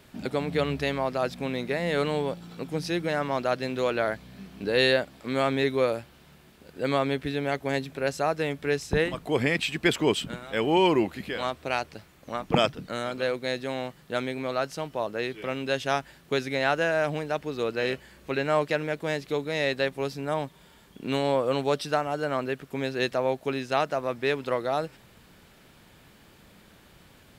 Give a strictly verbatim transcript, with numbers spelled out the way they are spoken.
Como que eu não tenho maldade com ninguém, eu não, não consigo ganhar maldade dentro do olhar. Daí meu amigo, meu amigo pediu minha corrente emprestada, eu emprestei. Uma corrente de pescoço? Uhum. É ouro? O que que é? Uma prata. Uma prata. Uhum. Daí eu ganhei de um, de um amigo meu lá de São Paulo. Daí para não deixar coisa ganhada é ruim dar pros outros. Daí falei, não, eu quero minha corrente que eu ganhei. Daí falou assim, não, não eu não vou te dar nada não. Daí comecei, ele tava alcoolizado, tava bêbado, drogado.